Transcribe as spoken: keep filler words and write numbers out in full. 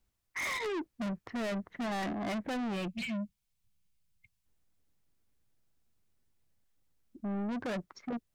अच्छा अच्छा, ऐसा भी है क्या? ये तो अच्छी